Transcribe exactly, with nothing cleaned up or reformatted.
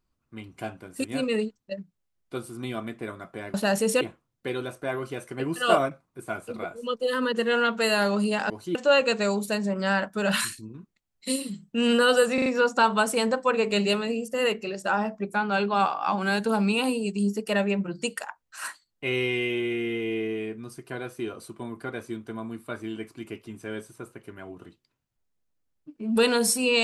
Me encanta Sí, sí, enseñar. me dijiste. Entonces me iba a meter a una O sea, sí es cierto, pedagogía, pero las pedagogías que me pero gustaban estaban ¿y tú cerradas. cómo te vas a meter en una pedagogía? Pedagogía. Esto de que te gusta enseñar, pero Ujú. no sé si sos tan paciente porque aquel día me dijiste de que le estabas explicando algo a, a una de tus amigas y dijiste que era bien brutica. Eh, no sé qué habrá sido. Supongo que habrá sido un tema muy fácil. Le expliqué quince veces hasta que me aburrí. Bueno, sí,